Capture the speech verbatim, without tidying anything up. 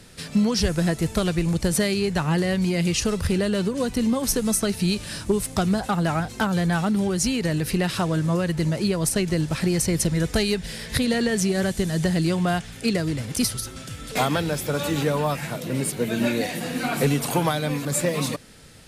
مجابهة الطلب المتزايد على مياه الشرب خلال ذروة الموسم الصيفي وفق ما أعلن عنه وزير الفلاحة والموارد المائية والصيد البحرية سيد سمير الطيب خلال زيارة أداها اليوم إلى ولاية سوسة. عملنا استراتيجية واضحة بالنسبة للمياه اللي تقوم على مسائل